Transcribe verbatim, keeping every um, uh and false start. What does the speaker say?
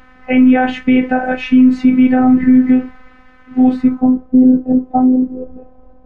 Ein Jahr später erschien sie wieder am Hügel, wo sie von Bill empfangen wurde.